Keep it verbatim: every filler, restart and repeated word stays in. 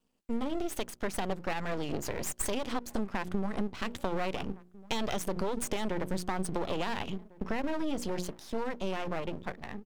ninety-six percent of Grammarly users say it helps them craft more impactful writing. And as the gold standard of responsible A I, Grammarly is your secure A I writing partner.